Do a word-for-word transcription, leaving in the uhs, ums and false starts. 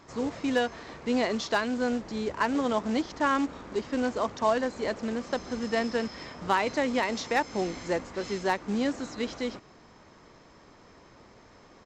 so viele Dinge entstanden sind, die andere noch nicht haben. Und ich finde es auch toll, dass sie als Ministerpräsidentin weiter hier einen Schwerpunkt setzt, dass sie sagt, mir ist es wichtig,